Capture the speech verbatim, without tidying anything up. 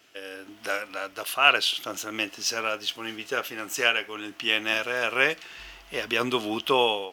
eh, da, da, da fare, sostanzialmente c'era la disponibilità finanziaria con il P N R R e abbiamo dovuto